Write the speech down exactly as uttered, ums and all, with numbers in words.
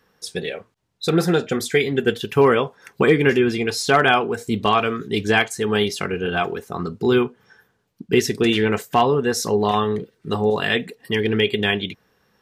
this video. So I'm just going to jump straight into the tutorial. What you're going to do is you're going to start out with the bottom the exact same way you started it out with on the blue. Basically, you're going to follow this along the whole egg, and you're going to make it ninety degrees.